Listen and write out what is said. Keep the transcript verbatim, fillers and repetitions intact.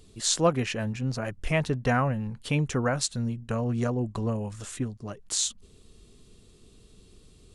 the sluggish engines, I panted down and came to rest in the dull yellow glow of the field lights.